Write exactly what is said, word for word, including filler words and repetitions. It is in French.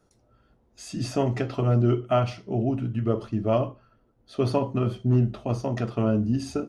six cent quatre-vingt-deux H route du Bas Privas, soixante-neuf mille trois cent quatre-vingt-dix